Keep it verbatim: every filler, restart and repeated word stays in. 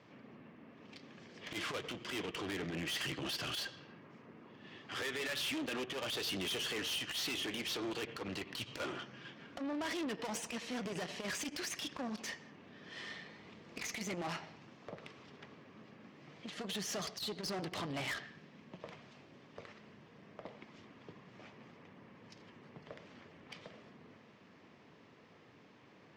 Il faut à tout prix retrouver le manuscrit, Constance. Révélation d'un auteur assassiné, ce serait le succès, ce livre se vendrait comme des petits pains. Mon mari ne pense qu'à faire des affaires, c'est tout ce qui compte. Excusez-moi. Il faut que je sorte, j'ai besoin de prendre l'air.